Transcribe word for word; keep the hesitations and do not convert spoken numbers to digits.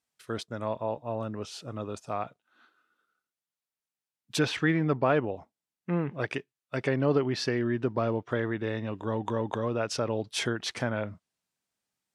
first, then I'll, I'll, I'll end with another thought. Just reading the Bible. Mm. Like, it, like I know that we say, read the Bible, pray every day, and you'll grow, grow, grow. That's that old church kind of